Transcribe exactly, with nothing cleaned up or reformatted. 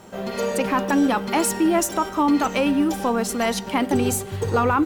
即刻登入 sbs.com.au forward slash Cantonese 瀏覽